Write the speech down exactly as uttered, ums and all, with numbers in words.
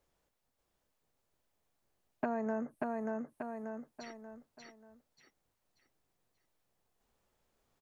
Aynen, aynen, aynen, aynen, aynen.